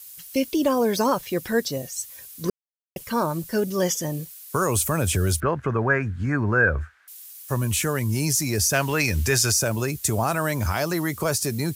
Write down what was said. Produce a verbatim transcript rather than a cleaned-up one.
fifty dollars off your purchase. Bluenile dot com, code LISTEN. Burrow's furniture is built for the way you live. From ensuring easy assembly and disassembly to honoring highly requested new